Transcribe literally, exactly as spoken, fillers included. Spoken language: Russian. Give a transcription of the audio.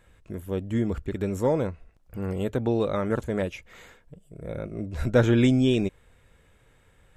в дюймах перед эндзоны. И это был а, мертвый мяч. Даже линейный.